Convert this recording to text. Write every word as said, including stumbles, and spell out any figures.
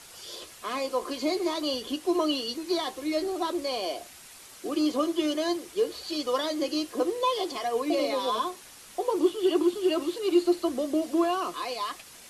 아이고 그 세상에 귓구멍이 인지야 뚫려서 갑네. 우리 손주는 역시 노란색이 겁나게 잘 어울려요. 엄마 무슨 소리야 무슨 소리야 무슨 일 있었어? 뭐, 뭐, 뭐야? 아야